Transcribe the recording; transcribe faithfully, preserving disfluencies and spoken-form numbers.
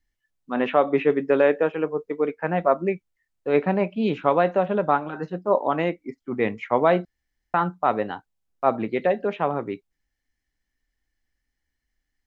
মানে সব বিশ্ববিদ্যালয়ে তো আসলে ভর্তি পরীক্ষা নেয় পাবলিক। তো এখানে কি সবাই তো আসলে বাংলাদেশে তো অনেক স্টুডেন্ট, সবাই চান্স পাবে না পাবলিক, এটাই তো স্বাভাবিক।